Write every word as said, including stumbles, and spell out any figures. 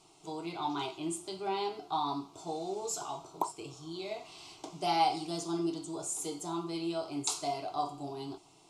voted on my Instagram um, polls. I'll post it here. That you guys wanted me to do a sit-down video instead of going